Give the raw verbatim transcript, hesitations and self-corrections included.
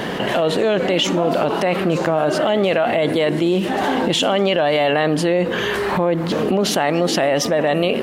Az öltésmód, a technika az annyira egyedi, és annyira jellemző, hogy muszáj, muszáj ezt bevenni.